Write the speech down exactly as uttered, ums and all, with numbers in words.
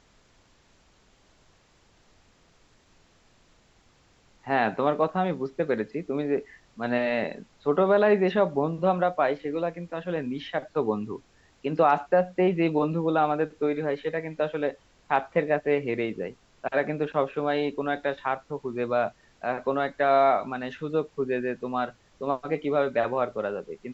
হ্যাঁ, তোমার কথা আমি বুঝতে পেরেছি। তুমি যে মানে ছোটবেলায় যেসব বন্ধু আমরা পাই সেগুলা কিন্তু আসলে নিঃস্বার্থ বন্ধু, কিন্তু আস্তে আস্তেই যে বন্ধুগুলো আমাদের তৈরি হয় সেটা কিন্তু আসলে স্বার্থের কাছে হেরেই যায়। তারা কিন্তু সবসময় কোনো একটা স্বার্থ খুঁজে বা আহ, কোনো একটা মানে সুযোগ খুঁজে যে তোমার তোমাকে কিভাবে ব্যবহার করা যাবে।